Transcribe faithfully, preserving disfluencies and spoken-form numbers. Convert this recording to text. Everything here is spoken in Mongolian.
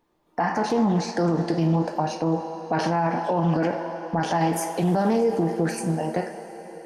Даатгалын хүмүүстээр өгдөг юмуд олдуу, Болгар, Унгар, Малайз, Индонезид үйлдвэрлэсэн байдаг.